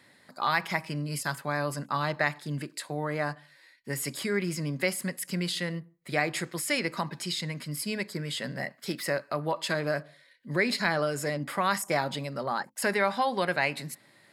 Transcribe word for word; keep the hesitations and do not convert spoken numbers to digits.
I C A C in New South Wales and I B A C in Victoria, the Securities and Investments Commission, the A C C C, the Competition and Consumer Commission that keeps a, a watch over retailers and price gouging and the like. So there are a whole lot of agencies.